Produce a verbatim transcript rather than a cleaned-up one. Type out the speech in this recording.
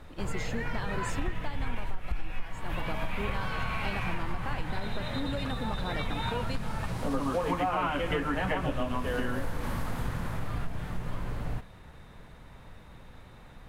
Institute na ang resulta ng mababang antas ng pagbabakuna ay nakamamatay dahil patuloy na kumakalat ng COVID. Number forty-five, Kendrick Hamilton on there.